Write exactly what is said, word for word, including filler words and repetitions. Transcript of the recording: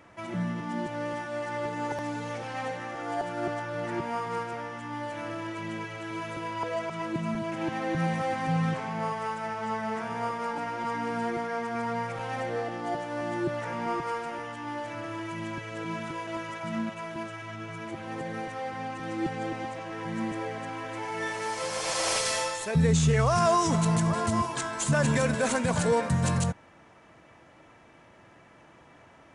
سل شيواو سل قرده نخوم